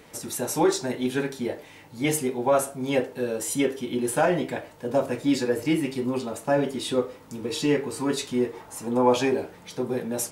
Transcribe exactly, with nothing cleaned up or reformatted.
Вся сочная и в жирке. Если у вас нет э, сетки или сальника, тогда в такие же разрезики нужно вставить еще небольшие кусочки свиного жира, чтобы мясо